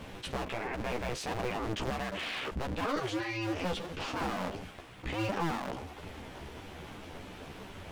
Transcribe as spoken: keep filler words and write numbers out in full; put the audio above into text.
spoken very, very simply on Twitter. The dog's name is Pro. P O.